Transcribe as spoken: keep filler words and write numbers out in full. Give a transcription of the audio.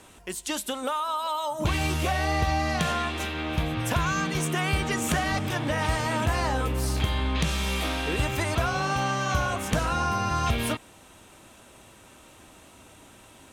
It's just a long weekend, tiny stages, second hands. If it all stops.